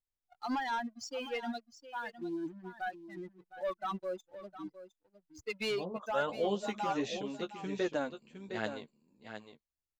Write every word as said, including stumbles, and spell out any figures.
Ama yani bir şey yaramak isterdim. Hani belki hani bir organ bağışı olabilir. İşte bir Ben on sekiz yaşımda tüm beden yani yani